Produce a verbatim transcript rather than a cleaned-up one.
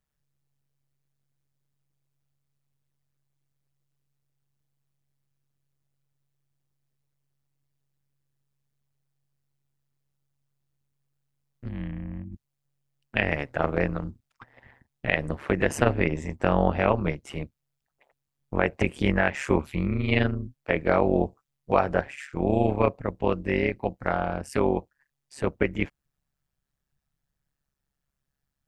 Hum, é, tá vendo? É, não foi dessa vez. Então, realmente, vai ter que ir na chuvinha, pegar o guarda-chuva para poder comprar seu, seu pedido.